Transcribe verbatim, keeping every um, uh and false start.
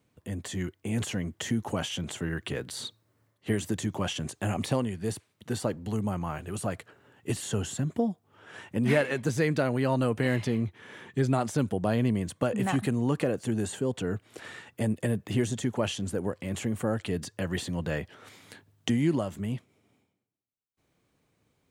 into answering two questions for your kids. Here's the two questions. And I'm telling you, this this like blew my mind. It was like, it's so simple. And yet at the same time, we all know parenting is not simple by any means. But if no. you can look at it through this filter, and, and it, here's the two questions that we're answering for our kids every single day. Do you love me?